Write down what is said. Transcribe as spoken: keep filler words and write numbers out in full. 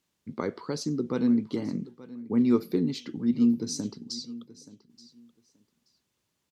by pressing the button again when you have finished reading the sentence.